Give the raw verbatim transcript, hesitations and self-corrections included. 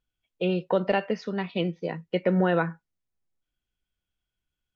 eh, contrates una agencia que te mueva.